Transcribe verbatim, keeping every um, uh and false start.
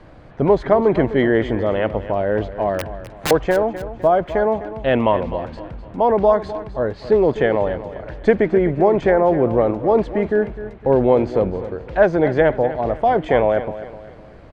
The most common configurations on amplifiers are four channel, five channel, and monoblocks. Monoblocks are a single channel amplifier. Typically, one channel would run one speaker or one subwoofer. As an example, on a five channel amplifier,